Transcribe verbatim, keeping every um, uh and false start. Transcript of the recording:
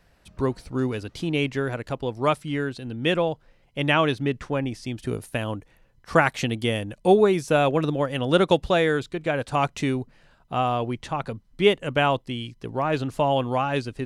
broke through as a teenager, had a couple of rough years in the middle, and now in his mid-twenties seems to have found traction again. Always uh, one of the more analytical players, good guy to talk to. Uh, we talk a bit about the, the rise and fall and rise of his